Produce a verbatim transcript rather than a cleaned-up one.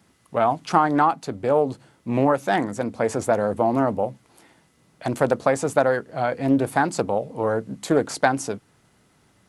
Well, trying not to build more things in places that are vulnerable, and for the places that are uh, indefensible or too expensive,